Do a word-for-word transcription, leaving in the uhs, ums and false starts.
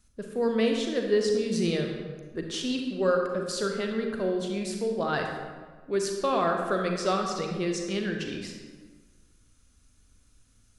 The formation of this museum, the chief work of Sir Henry Cole's useful life, was far from exhausting his energies.